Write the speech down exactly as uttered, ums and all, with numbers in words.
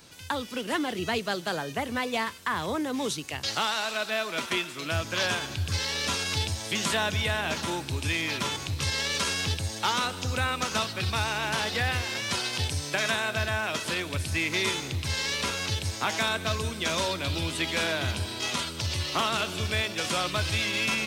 El programa Revival de l'Albert Malla a Ona Música. Ara a veure fins un altre, fins aviat cocodril. Al programa d'Albert Malla t'agradarà el seu estil. A Catalunya Ona Música, els diumenges al matí.